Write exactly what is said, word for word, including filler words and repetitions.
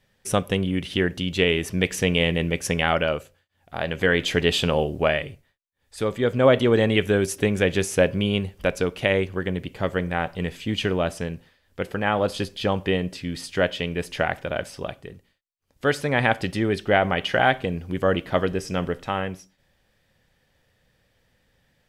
something you'd hear D Js mixing in and mixing out of uh, in a very traditional way. So if you have no idea what any of those things I just said mean, that's okay. We're going to be covering that in a future lesson. But for now, let's just jump into stretching this track that I've selected. First thing I have to do is grab my track, and we've already covered this a number of times.